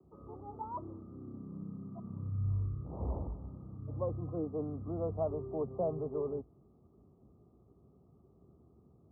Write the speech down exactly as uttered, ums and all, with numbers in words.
With my conclusion, Bruno's having four ten visual illusions.